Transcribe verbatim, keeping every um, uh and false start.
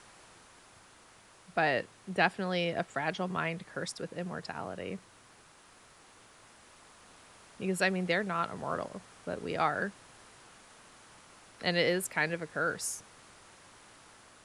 But definitely a fragile mind cursed with immortality. Because, I mean, they're not immortal, but we are. And it is kind of a curse.